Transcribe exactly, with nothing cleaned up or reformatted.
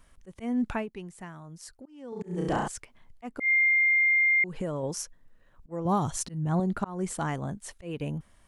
The thin piping sounds squealed in the dusk. Echo hills were lost in melancholy silence, fading.